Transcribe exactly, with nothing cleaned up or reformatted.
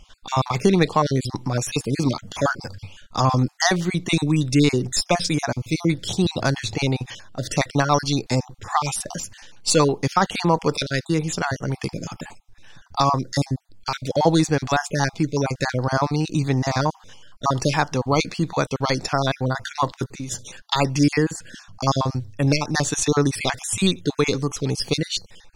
Um, I couldn't even call him my assistant. He was my partner. Um, everything we did, especially had a very keen understanding of technology and process. So if I came up with an idea, he said, all right, let me think about that. Um, and I've always been blessed to have people like that around me, even now, um, to have the right people at the right time when I come up with these ideas, um, and not necessarily see, I can see the way it looks when it's finished,